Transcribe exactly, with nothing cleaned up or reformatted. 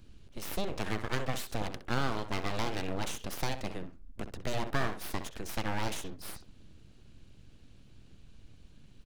He seemed to have understood all that Eleven wished to say to him, but to be above such considerations.